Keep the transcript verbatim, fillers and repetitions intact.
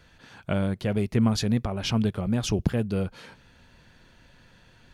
euh, qui avait été mentionné par la Chambre de commerce auprès de